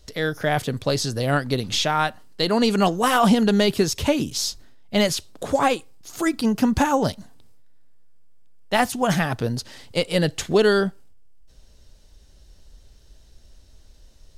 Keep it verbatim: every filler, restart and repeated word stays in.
aircraft in places they aren't getting shot. They don't even allow him to make his case. And it's quite freaking compelling. That's what happens in a Twitter